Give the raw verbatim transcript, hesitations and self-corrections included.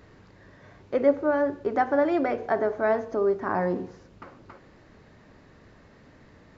it different it definitely makes a difference to retirees